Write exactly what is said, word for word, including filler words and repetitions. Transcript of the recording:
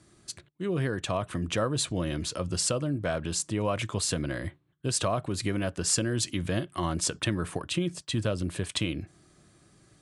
We will hear a talk from Jarvis Williams of the Southern Baptist Theological Seminary. This talk was given at the Center's event on September fourteenth, two thousand fifteen.